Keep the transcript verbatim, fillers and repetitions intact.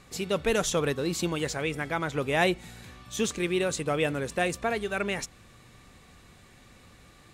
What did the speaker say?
Pero sobre todísimo, ya sabéis, nakamas, lo que hay. Suscribiros si todavía no lo estáis para ayudarme a...